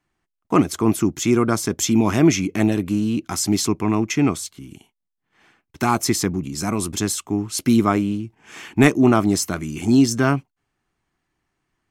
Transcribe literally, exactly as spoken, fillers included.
Konec konců příroda se přímo hemží energií a smysluplnou činností. Ptáci se budí za rozbřesku, zpívají, neúnavně staví hnízda